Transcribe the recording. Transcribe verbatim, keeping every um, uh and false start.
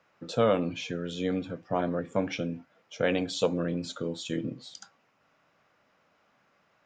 On return, she resumed her primary function, training submarine school students.